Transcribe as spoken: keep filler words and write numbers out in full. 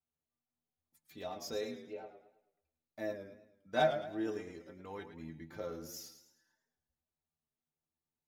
fiance. Yeah. And that really annoyed me because